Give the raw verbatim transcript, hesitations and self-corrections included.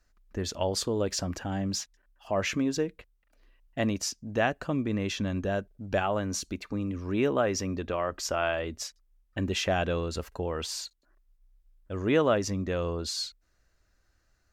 There's also like sometimes harsh music. And it's that combination and that balance between realizing the dark sides and the shadows, of course, realizing those